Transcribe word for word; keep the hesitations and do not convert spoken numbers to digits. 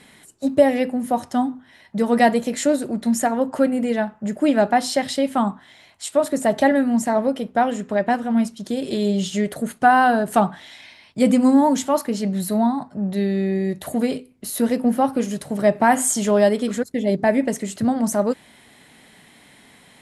Hyper réconfortant de regarder quelque chose où ton cerveau connaît déjà. Du coup, il va pas chercher. Enfin, je pense que ça calme mon cerveau quelque part. Je pourrais pas vraiment expliquer et je trouve pas. euh, Enfin, il y a des moments où je pense que j'ai besoin de trouver ce réconfort que je ne trouverais pas si je regardais quelque chose que j'avais pas vu parce que justement mon cerveau